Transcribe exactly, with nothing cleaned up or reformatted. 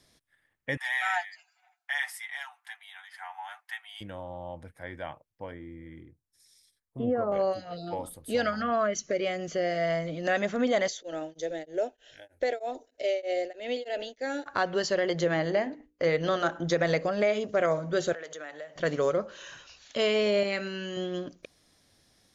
Ed è, Immagino. eh sì, è un temino, diciamo, è un temino, per carità. Poi, comunque, vabbè, Io, tutto a posto, io non insomma. ho esperienze, nella mia famiglia nessuno ha un gemello, Eh, però eh, la mia migliore amica ha due sorelle gemelle, eh, non gemelle con lei, però due sorelle gemelle tra di loro. E,